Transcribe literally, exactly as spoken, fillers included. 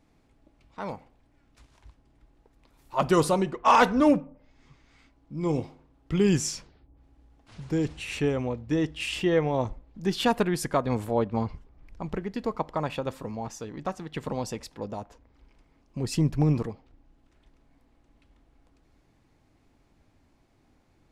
Hej mor. Ah, det var så mic. Ah, nu! Nu, please. De ce, mă? De ce, mă? De ce a trebuit să cad în void, mă? Am pregătit o capcană așa de frumoasă. Uitați-vă ce frumos a explodat. Mă simt mândru.